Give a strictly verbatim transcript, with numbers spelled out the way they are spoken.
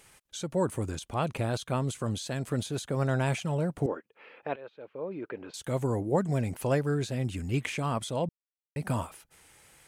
Support for this podcast comes from San Francisco International Airport. At S F O, you can discover award-winning flavors and unique shops all take off.